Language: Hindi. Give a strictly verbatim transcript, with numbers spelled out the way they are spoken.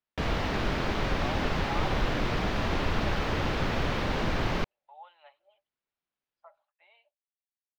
बोल नहीं सकते।